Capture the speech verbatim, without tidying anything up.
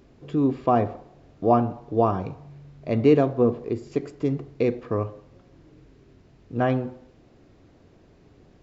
two five one Y and date of birth is sixteenth April nine